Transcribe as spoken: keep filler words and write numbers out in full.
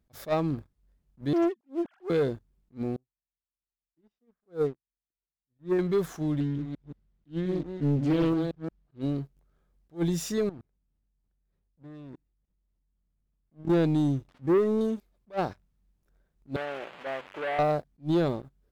Fam befue mu ififue biembe furi nje hu polisim be niani beyi kpa na ba kwa nia